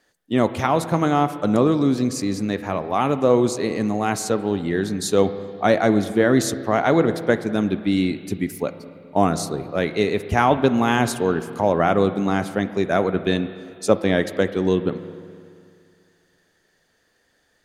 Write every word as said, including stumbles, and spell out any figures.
You know, Cal's coming off another losing season. They've had a lot of those in the last several years, and so I, I was very surprised. I would have expected them to be to be flipped, honestly. Like if Cal had been last, or if Colorado had been last, frankly, that would have been something I expected a little bit